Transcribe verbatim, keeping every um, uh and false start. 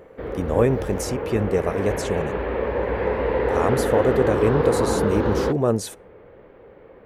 die neuen Prinzipien der Variationen. Brahms forderte darin, dass es neben Schumanns